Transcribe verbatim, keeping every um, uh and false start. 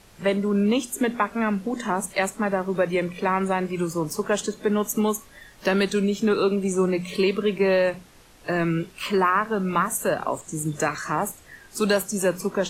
wenn du nichts mit Backen am Hut hast, erstmal darüber dir im Klaren sein, wie du so einen Zuckerstift benutzen musst, damit du nicht nur irgendwie so eine klebrige, ähm, klare Masse auf diesem Dach hast, so dass dieser Zuckerstift